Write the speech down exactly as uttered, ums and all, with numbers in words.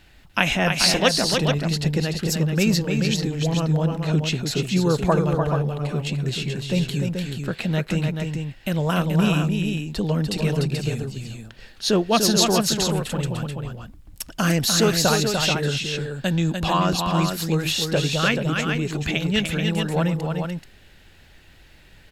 I had select opportunities to connect with some amazing leaders through one-on-one coaching. So if you were a part of my one-on-one coaching this year, thank you for connecting and allowing me to learn together with you. So what's in store for twenty twenty-one? I am so excited to share a new Pause, Please, Flourish study guide, which will be a companion for anyone wanting